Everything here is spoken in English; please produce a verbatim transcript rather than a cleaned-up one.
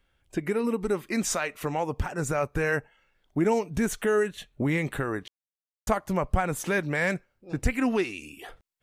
to get a little bit of insight from all the partners out there. We don't discourage, we encourage. Talk to my partner Sled Man to take it away.